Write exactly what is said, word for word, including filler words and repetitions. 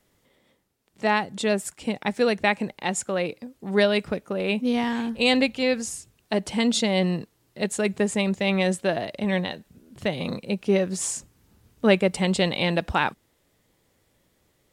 that just can, I feel like that can escalate really quickly. Yeah. And it gives attention. It's like the same thing as the internet thing. It gives like attention and a platform.